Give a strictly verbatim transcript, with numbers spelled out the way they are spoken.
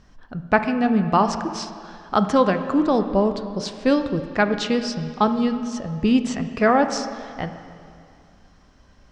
and packing them in baskets until their good old boat was filled with cabbages and onions and beets and carrots and